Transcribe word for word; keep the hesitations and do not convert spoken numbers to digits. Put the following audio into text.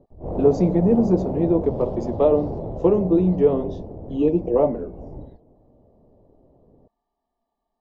Los ingenieros de sonido que participaron fueron Glyn Johns y Eddie Kramer.